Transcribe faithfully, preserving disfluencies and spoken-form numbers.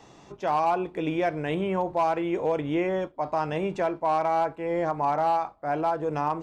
चाल क्लियर नहीं हो पा रही और ये पता नहीं चल पा रहा कि हमारा पहला जो नाम